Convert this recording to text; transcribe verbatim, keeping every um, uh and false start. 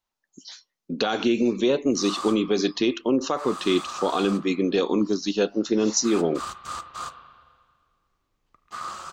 Dagegen wehrten sich Universität und Fakultät vor allem wegen der ungesicherten Finanzierung.